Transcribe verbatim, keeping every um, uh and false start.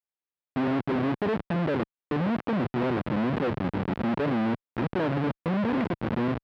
Durante el Imperio Vándalo, que no conocía la promesa de cincuenta y cinco años, Isla respondió a las ocasiones